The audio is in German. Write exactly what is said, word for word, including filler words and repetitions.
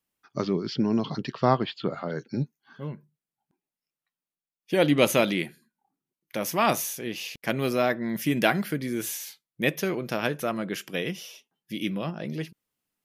Also ist nur noch antiquarisch zu erhalten. Oh. Ja, lieber Sally, das war's. Ich kann nur sagen, vielen Dank für dieses nette, unterhaltsame Gespräch. Wie immer eigentlich.